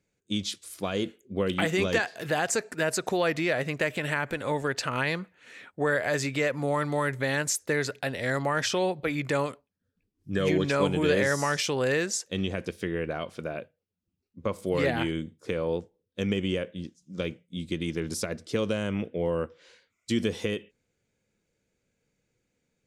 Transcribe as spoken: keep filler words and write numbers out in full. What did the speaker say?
each flight where you I think like, that that's a that's a cool idea. I think that can happen over time, where as you get more and more advanced, there's an air marshal, but you don't know you which know one who the is, air marshal is, and you have to figure it out for that before yeah. you kill. And maybe you, like you could either decide to kill them or do the hit